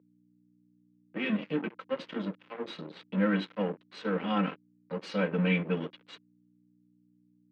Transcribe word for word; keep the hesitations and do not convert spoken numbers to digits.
They inhabit clusters of houses in areas called Serhana, outside the main villages.